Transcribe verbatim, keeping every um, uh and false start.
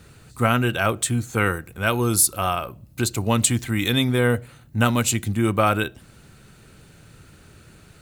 grounded out to third. That was uh, just a one two three inning there. Not much you can do about it.